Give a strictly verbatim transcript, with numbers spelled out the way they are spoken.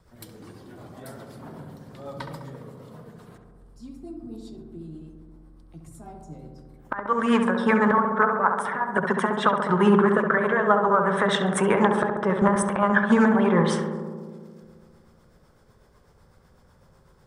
Do you think we should be excited? I believe the humanoid robots have the potential to lead with a greater level of efficiency and effectiveness than human leaders.